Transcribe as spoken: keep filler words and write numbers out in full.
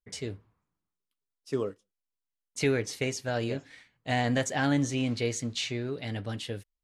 Two. Two words. Two words, Face Value. Yeah. And that's Alan Z and Jason Chu and a bunch of